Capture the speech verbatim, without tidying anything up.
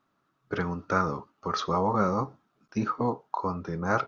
Preguntado por su abogado, dijo condenar